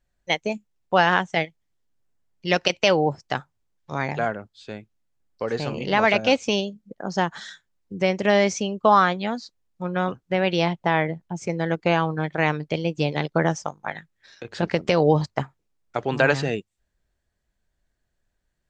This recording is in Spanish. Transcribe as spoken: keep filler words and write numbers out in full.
imagínate, puedas hacer lo que te gusta, ¿verdad? Claro, sí. Por eso Sí, la mismo, o verdad sea, que sí, o sea, dentro de cinco años uno mm, debería estar haciendo lo que a uno realmente le llena el corazón, ¿verdad? Lo que te exactamente. gusta, Apuntar hacia ¿verdad? ahí.